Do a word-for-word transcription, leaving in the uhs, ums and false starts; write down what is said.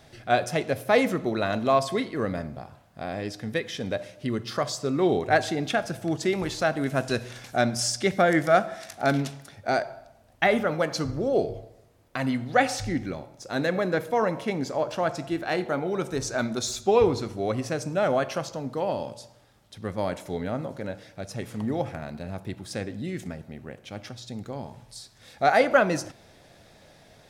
Uh, take the favourable land last week, you remember. Uh, his conviction that he would trust the Lord. Actually, in chapter fourteen, which sadly we've had to um, skip over, um, uh, Abram went to war and he rescued Lot. And then when the foreign kings tried to give Abram all of this, um, the spoils of war, he says, no, I trust on God to provide for me. I'm not going to uh, take from your hand and have people say that you've made me rich. I trust in God. Uh, Abram is